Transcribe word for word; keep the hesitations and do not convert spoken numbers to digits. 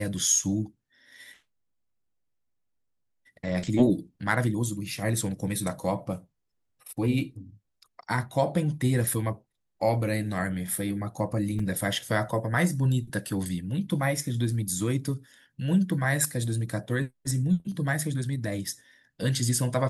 do Sul. É, aquele gol maravilhoso do Richarlison no começo da Copa. Foi a Copa inteira foi uma obra enorme, foi uma Copa linda. Foi- Acho que foi a Copa mais bonita que eu vi. Muito mais que a de dois mil e dezoito, muito mais que a de dois mil e quatorze e muito mais que a de dois mil e dez. Antes disso, eu não estava